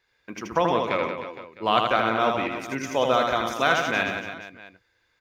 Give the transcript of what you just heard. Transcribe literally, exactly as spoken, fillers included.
Enter promo code LOCKEDONMLB. That's Nutrafol dot com slash men.